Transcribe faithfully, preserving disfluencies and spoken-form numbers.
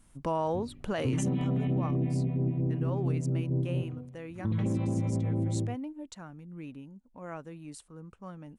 balls, plays, and public walks, and always made game of their youngest sister for spending her time in reading or other useful employment.